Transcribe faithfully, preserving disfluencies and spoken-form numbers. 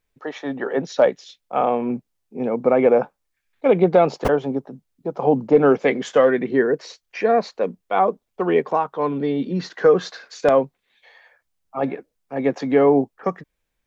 appreciated your insights. Um, you know, but I gotta gotta get downstairs and get the get the whole dinner thing started here. It's just about three o'clock on the East Coast, so I get I get to go cook